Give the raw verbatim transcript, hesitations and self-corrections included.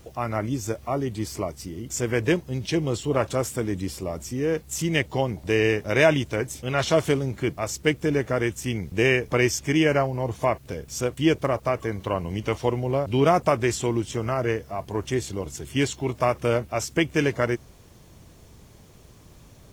analiză a legislației, să vedem în ce măsură această legislație ține cont de realități, în așa fel încât aspectele care țin de prescrierea unor fapte să fie tratate într-o anumită formulă, durata de soluționare a proceselor să fie scurtată, aspectele care